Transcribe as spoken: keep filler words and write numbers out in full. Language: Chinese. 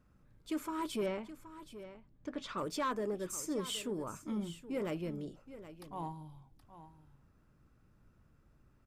就发觉就发觉这个吵架的那个次数啊，嗯，越来越密，越来越密。哦哦。